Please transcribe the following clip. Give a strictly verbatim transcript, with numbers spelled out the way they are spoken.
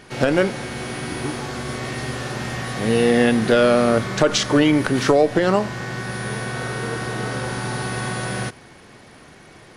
Pendant and uh, touchscreen control panel.